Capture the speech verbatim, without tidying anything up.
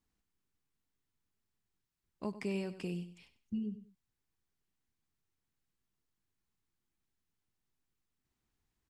Ok, ok. Sí.